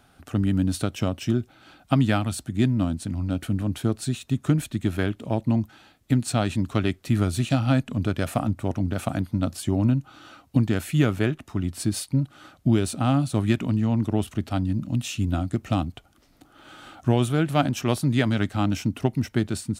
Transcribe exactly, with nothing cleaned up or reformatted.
Premierminister Churchill am Jahresbeginn neunzehnhundertfünfundvierzig die künftige Weltordnung im Zeichen kollektiver Sicherheit unter der Verantwortung der Vereinten Nationen und der vier Weltpolizisten U S A, Sowjetunion, Großbritannien und China geplant. Roosevelt war entschlossen, die amerikanischen Truppen spätestens